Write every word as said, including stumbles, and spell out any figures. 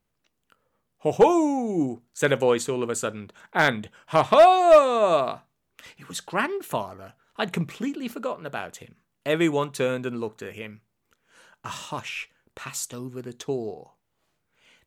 "Ho-ho!" said a voice all of a sudden, and "Ha-ha!" It was Grandfather. I'd completely forgotten about him. Everyone turned and looked at him. A hush passed over the tour.